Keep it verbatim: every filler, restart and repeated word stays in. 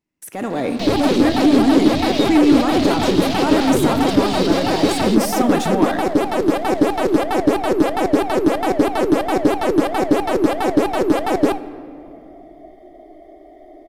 Getaway. Premium luggage options, buttery soft quality leather bags, and so much more.